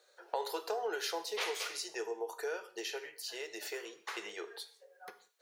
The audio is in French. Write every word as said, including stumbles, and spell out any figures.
Entre-temps, le chantier construisit des remorqueurs, des chalutiers, des ferrys et des yachts.